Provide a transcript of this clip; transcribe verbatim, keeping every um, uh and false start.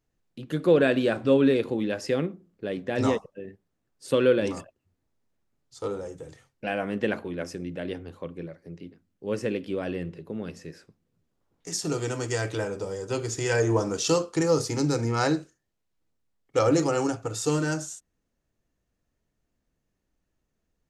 ¿Y qué cobrarías? ¿Doble de jubilación? ¿La Italia? No, y la de- Solo la de no, Italia. solo la de Italia. Claramente la jubilación de Italia es mejor que la Argentina. ¿O es el equivalente? ¿Cómo es eso? Eso es lo que no me queda claro todavía. Tengo que seguir averiguando. Yo creo, si no entendí mal, lo hablé con algunas personas